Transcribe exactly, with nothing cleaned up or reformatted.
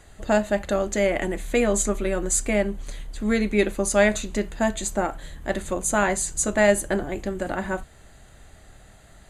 perfect all day, and it feels lovely on the skin. It's really beautiful. So I actually did purchase that at a full size. So there's an item that I have.